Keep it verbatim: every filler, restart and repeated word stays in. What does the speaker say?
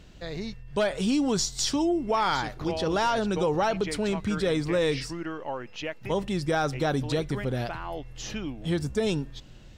Yeah, he, but he was too wide, which allowed him to go right P J between Tucker P J's legs. Schroeder are ejected. Both these guys got ejected for that. Foul two. Here's the thing.